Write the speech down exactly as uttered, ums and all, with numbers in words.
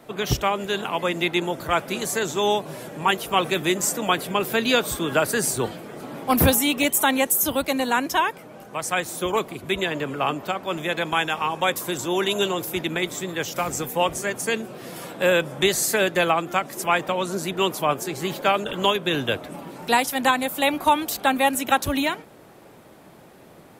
gestanden, aber in der Demokratie ist es so, manchmal gewinnst du, manchmal verlierst du, das ist so. Und für Sie geht es dann jetzt zurück in den Landtag? Was heißt zurück? Ich bin ja in dem Landtag und werde meine Arbeit für Solingen und für die Menschen in der Stadt so fortsetzen, äh, bis äh, der Landtag zweitausendsiebenundzwanzig sich dann neu bildet. Gleich, wenn Daniel Flem kommt, dann werden Sie gratulieren?